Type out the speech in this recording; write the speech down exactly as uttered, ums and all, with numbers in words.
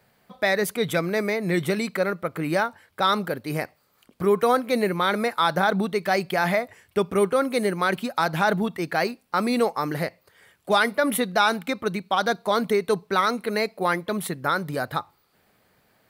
Paris के जमने में निर्जलीकरण प्रक्रिया काम करती है। प्रोटॉन के निर्माण में आधारभूत इकाई क्या है? तो प्रोटॉन के निर्माण की आधारभूत इकाई अमीनो अम्ल है। क्वांटम सिद्धांत के प्रतिपादक कौन थे? तो प्लांक ने क्वांटम सिद्धांत दिया था।